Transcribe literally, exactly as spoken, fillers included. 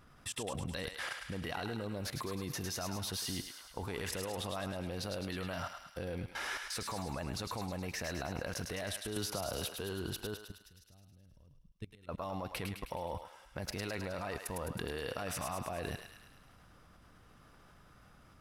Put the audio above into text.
stort en dag, men det er aldrig noget, man skal gå ind i til det samme og så sige, okay, efter et år, så regner jeg med, så er jeg millionær. Øhm, så, kommer man, så kommer man ikke særlig langt. Altså, det er spædestart, spæd, spæd til at starte med, og det gælder bare om at kæmpe, og man skal heller ikke være rej for at øh, rej for at arbejde.